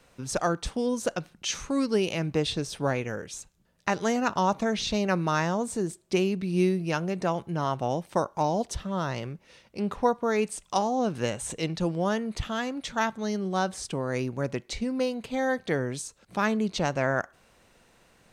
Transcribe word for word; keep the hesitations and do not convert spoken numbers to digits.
are tools of truly ambitious writers. Atlanta author Shana Miles' debut young adult novel, For All Time, incorporates all of this into one time-traveling love story where the two main characters find each other